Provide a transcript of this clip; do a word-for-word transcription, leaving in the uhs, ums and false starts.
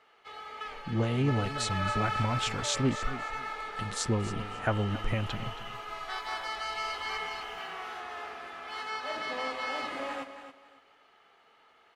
lay like some black monster asleep, and slowly, heavily panting.